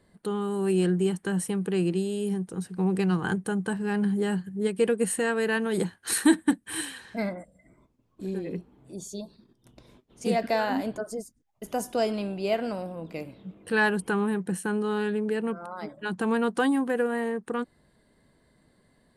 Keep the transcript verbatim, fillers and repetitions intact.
todo y el día está siempre gris, entonces como que no dan tantas ganas ya. Ya quiero que sea verano ya. Y, Sí. y sí, sí, ¿Y tú? acá, entonces, ¿estás tú en invierno o qué? Claro, estamos empezando el invierno, Ay, no estamos en otoño, pero eh, pronto.